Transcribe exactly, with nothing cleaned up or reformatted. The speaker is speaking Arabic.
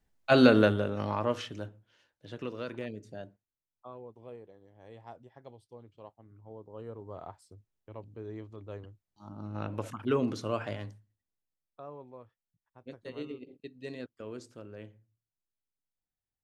قال لا، لا، لا، لا، ما أعرفش ده، ده شكله اتغيّر جامد فعلًا. اه هو اتغير يعني، هي ح- دي حاجة بسطاني بصراحة ان هو اتغير وبقى احسن. يا رب يفضل دايما. آآ بافرح لهم بصراحة يعني. اه والله. حتى أنت إيه كمان. إيه الدنيا اتجوّزت والّا إيه؟